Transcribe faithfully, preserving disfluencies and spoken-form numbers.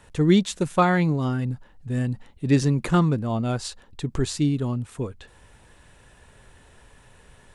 To reach the firing line, then, it is incumbent on us to proceed on foot.